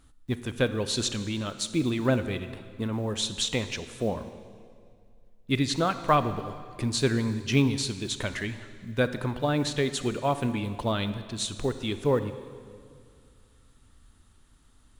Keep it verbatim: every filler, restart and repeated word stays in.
if the federal system be not speedily renovated in a more substantial form. It is not probable, considering the genius of this country, that the complying states would often be inclined to support the authority